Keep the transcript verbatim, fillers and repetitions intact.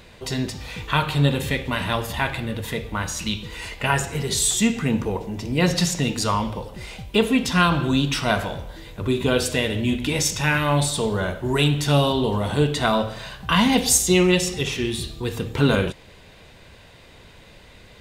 And how can it affect my health? How can it affect my sleep? Guys, it is super important. And here's just an example. Every time we travel, we go stay at a new guest house or a rental or a hotel, I have serious issues with the pillows.